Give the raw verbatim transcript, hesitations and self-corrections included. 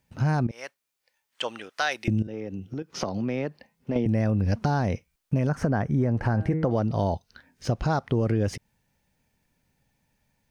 ห้าเมตรจมอยู่ใต้ดินเลนลึกสองเมตรในแนวเหนือใต้ในลักษณะเอียงทางทิศตะวันออกสภาพตัวเรือ